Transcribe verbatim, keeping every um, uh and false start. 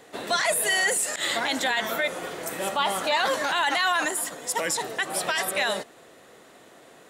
Spices and dried fruit. Spice Girl? Oh, now I'm a Spice Girl. Spice Girl.